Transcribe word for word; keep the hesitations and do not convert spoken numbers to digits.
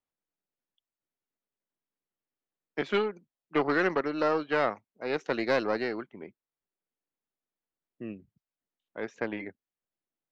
Eso lo juegan en varios lados ya. Hay hasta Liga del Valle de Ultimate. Mm, hay esta liga.